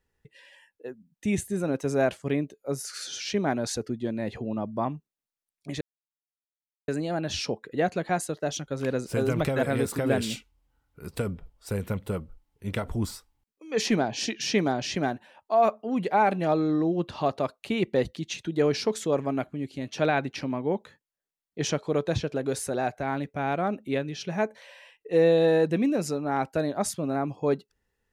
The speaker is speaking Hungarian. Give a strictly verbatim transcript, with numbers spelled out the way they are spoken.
tíz-tizenöt ezer forint, az simán össze tud jönni egy hónapban, és ez nyilván ez sok. Egy átlag háztartásnak azért ez, ez megterhelő tud lenni. Több, szerintem több. Inkább húsz. Simán, simán, simán. A, úgy árnyalódhat a kép egy kicsit, ugye, hogy sokszor vannak mondjuk ilyen családi csomagok, és akkor ott esetleg össze lehet állni páran, ilyen is lehet, de mindazonáltal én azt mondanám, hogy